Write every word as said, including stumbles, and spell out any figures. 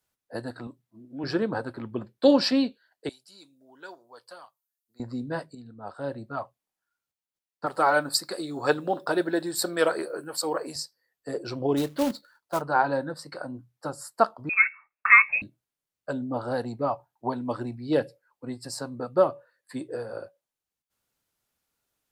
هذاك المجرم هذاك البلطوشي أيديه ملوثة بدماء المغاربة. ترضى على نفسك أيها المنقلب الذي يسمي نفسه رئيس جمهورية تونس، ترضى على نفسك أن تستقبل المغاربة والمغربيات وليتسبب في